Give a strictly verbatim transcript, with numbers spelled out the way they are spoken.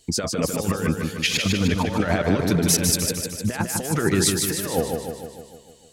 up in a folder and shoved them in the corner. I haven't looked at them since. That folder is filled